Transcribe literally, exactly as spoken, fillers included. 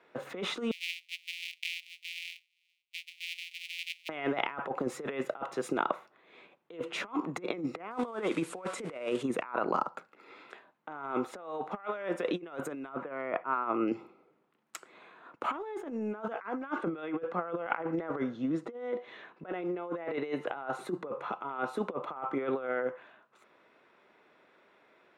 officially plan that Apple considers up to snuff. If Trump didn't download it before today, he's out of luck. Um, so Parler is, a, you know, is another. Um, Parler is another. I'm not familiar with Parler. I've never used it, but I know that it is uh, super uh, super popular